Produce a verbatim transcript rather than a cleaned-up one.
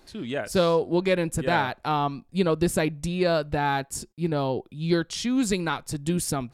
too. Yes. So we'll get into yeah. that. Um, you know, this idea that, you know, you're choosing not to do something